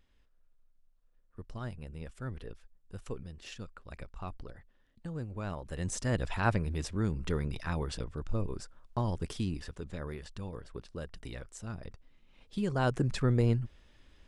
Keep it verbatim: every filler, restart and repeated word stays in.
Replying in the affirmative, the footman shook like a poplar, knowing well that instead of having in his room during the hours of repose all the keys of the various doors which led to the outside, he allowed them to remain